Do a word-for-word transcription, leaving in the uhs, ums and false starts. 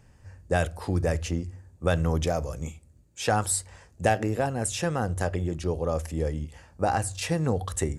در کودکی و نوجوانی. شمس دقیقاً از چه منطقه جغرافیایی و از چه نقطه‌ای